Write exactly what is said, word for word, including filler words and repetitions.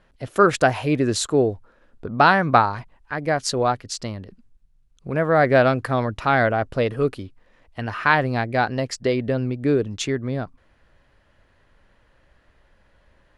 At first, I hated the school, but by and by, I got so I could stand it. Whenever I got uncommon tired, I played hooky, and the hiding I got next day done me good and cheered me up.